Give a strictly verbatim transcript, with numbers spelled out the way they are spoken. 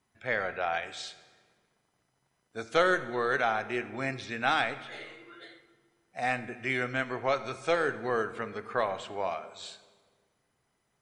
paradise. The third word I did Wednesday night, and do you remember what the third word from the cross was?